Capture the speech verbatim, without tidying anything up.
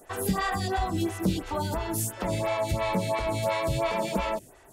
pasa lo mismo a usted.